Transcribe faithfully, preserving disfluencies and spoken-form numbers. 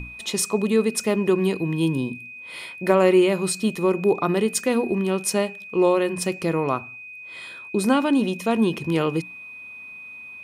v Českobudějovickém domě umění. Galerie hostí tvorbu amerického umělce Lawrence Carrolla. Uznávaný výtvarník měl